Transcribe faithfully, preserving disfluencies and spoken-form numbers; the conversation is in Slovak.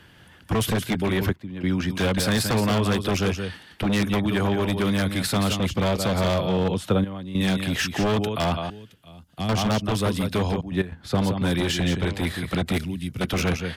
prostriedky boli efektívne využité, aby sa nestalo naozaj to, že tu niekto bude hovoriť o nejakých sanačných prácach a o odstraňovaní nejakých škôd a až na pozadí toho bude samotné riešenie pre tých, pre tých ľudí, pretože